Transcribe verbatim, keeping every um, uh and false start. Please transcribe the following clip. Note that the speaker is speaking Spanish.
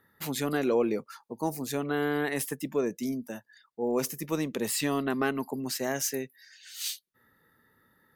funciona el óleo, o cómo funciona este tipo de tinta, o este tipo de impresión a mano, cómo se hace.